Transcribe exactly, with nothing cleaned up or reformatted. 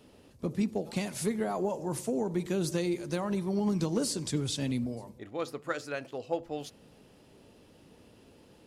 But people can't figure out what we're for because they, they aren't even willing to listen to us anymore. It was the presidential hopeful